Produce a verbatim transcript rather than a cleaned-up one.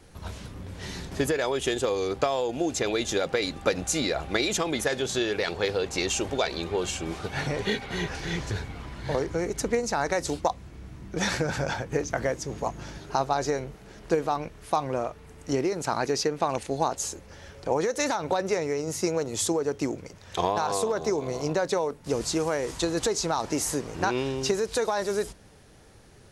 所以这两位选手到目前为止啊，被本季啊每一场比赛就是两回合结束，不管赢或输。我我这边想来盖主保，也想盖主保，他发现对方放了冶炼厂，他就先放了孵化池。对，我觉得这场很关键的原因是因为你输了就第五名，哦、那输了第五名，赢的就有机会，就是最起码有第四名。嗯、那其实最关键就是。